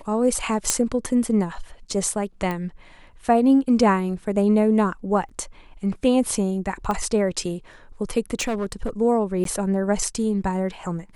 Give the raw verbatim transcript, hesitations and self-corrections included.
always have simpletons enough, just like them, fighting and dying for they know not what, and fancying that posterity will take the trouble to put laurel wreaths on their rusty and battered helmets.